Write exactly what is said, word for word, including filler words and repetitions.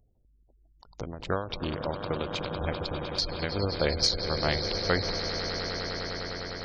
The majority of village inhabitants nevertheless remained faithful.